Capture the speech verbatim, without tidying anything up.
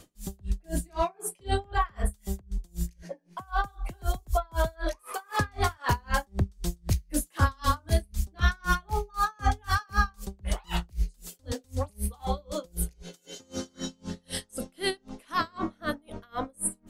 'cause yours killed us. All Koopa fire, 'cause Comet's not a liar. Live for souls. So keep calm, honey, I'm a